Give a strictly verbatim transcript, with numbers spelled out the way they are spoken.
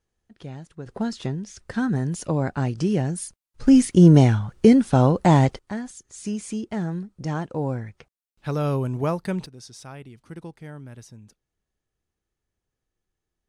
Podcast with questions, comments, or ideas, please email info at s c c m dot org. Hello and welcome to the Society of Critical Care Medicine's